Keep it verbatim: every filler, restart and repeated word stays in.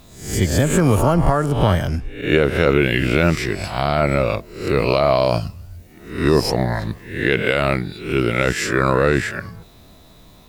Exemption was one part of the plan. You have to have an exemption high enough to allow your farm to get down to the next generation.